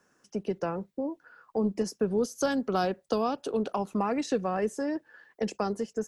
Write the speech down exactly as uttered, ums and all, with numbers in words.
die Gedanken und das Bewusstsein bleibt dort und auf magische Weise entspannt sich das